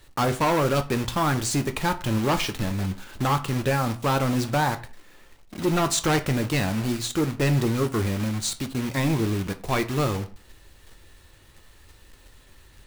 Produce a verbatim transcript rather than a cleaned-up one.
I followed up in time to see the captain rush at him and knock him down flat on his back. He did not strike him again. He stood bending over him and speaking angrily but quite low.